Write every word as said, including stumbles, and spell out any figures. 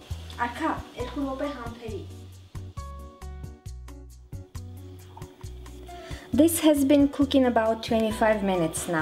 আখা একটু ওপে হাম ফেরি This has been cooking about twenty-five minutes now.